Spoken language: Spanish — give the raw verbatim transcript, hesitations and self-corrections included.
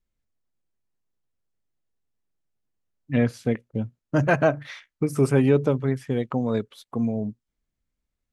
Exacto. Justo, o sea, yo también seré como de, pues, como